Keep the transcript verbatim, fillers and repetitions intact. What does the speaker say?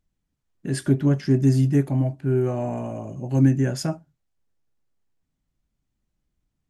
Est-ce que toi, tu as des idées comment on peut euh, remédier à ça?